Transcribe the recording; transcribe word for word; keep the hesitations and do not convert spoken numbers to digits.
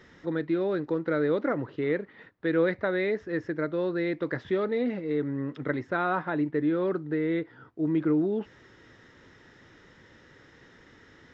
cometió en contra de otra mujer, pero esta vez eh, se trató de tocaciones eh, realizadas al interior de un microbús